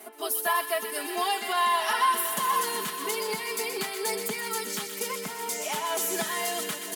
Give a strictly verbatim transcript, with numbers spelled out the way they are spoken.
Пустота, как и мой пар. Оставь меня, меня на девочек. Я знаю,